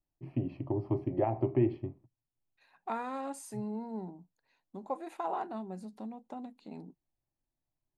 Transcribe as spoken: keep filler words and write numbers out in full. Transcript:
Fish, como se fosse gato ou peixe? Ah, sim. Nunca ouvi falar, não, mas eu estou notando aqui.